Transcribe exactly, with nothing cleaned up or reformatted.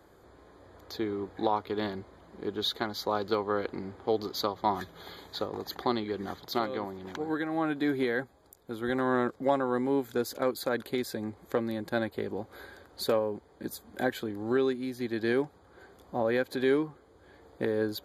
to lock it in. It just kind of slides over it and holds itself on. So that's plenty good enough. It's not so going anywhere. What we're going to want to do here is we're going to want to remove this outside casing from the antenna cable. So it's actually really easy to do. All you have to do is